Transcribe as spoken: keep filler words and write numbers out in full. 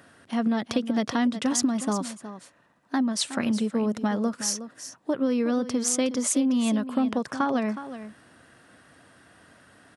I have not taken the time to dress myself. I must frighten people with my looks. What will your relatives say to see me in a crumpled collar?